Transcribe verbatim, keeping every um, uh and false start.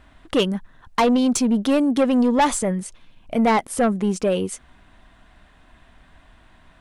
I mean to begin giving you lessons in that some of these days.